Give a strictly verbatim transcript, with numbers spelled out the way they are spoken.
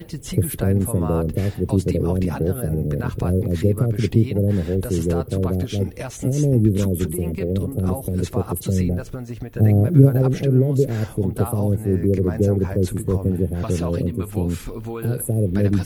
Ziegelsteinformat, aus dem auch die anderen benachbarten Gräber bestehen, dass es dazu praktisch erstens einen Bezug zu denen gibt und auch es war abzusehen, dass man sich mit der Denkmalbehörde abstimmen muss, um da auch eine Gemeinsamkeit zu bekommen, was ja auch in dem Bewurf wohl bei der